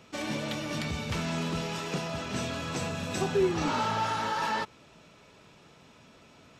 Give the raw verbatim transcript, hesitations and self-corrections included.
Puppy.